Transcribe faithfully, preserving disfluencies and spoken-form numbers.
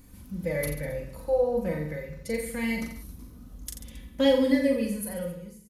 Very, very cool, very, very different. But one of the reasons I don't use